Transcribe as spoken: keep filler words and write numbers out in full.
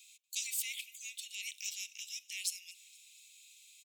گاهی فکر میکنم تو داری عقب عقب در زمان